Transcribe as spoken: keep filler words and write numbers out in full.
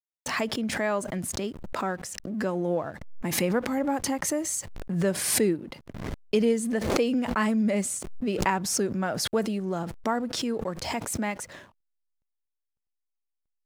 hiking trails, and state parks galore. My favorite part about Texas, the food. It is the thing I miss the absolute most. Whether you love barbecue or Tex-Mex